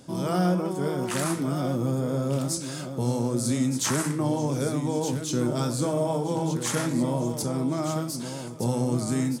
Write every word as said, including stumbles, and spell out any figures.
غرق غم است، باز این چه نوحه و چه عذاب و چه ماتم است، باز این